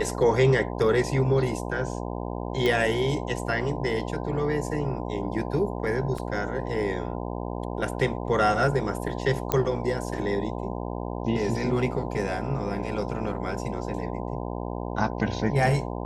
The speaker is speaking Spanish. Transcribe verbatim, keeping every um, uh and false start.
escogen actores y humoristas y ahí están, de hecho tú lo ves en, en YouTube, puedes buscar eh, las temporadas de MasterChef Colombia Celebrity, Sí, que sí, es el sí. único que dan, no dan el otro normal, sino Celebrity. Ah, Y perfecto. ahí,